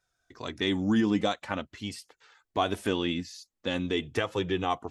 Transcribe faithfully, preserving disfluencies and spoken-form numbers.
Like they really got kind of pieced by the Phillies. Then they definitely did not